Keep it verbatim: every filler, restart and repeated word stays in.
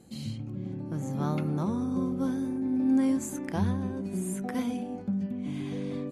взволнованную сказкой